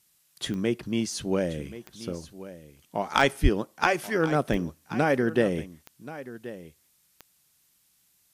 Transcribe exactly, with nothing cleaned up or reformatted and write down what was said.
to make me sway. Make me so, sway. Oh, I feel, I fear oh, nothing, I feel, night, I or day. Nothing, night or day.